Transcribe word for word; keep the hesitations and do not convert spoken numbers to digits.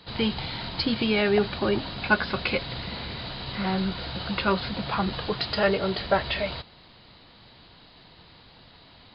The T V aerial point plug socket, um, the controls for the pump, or to turn it onto battery.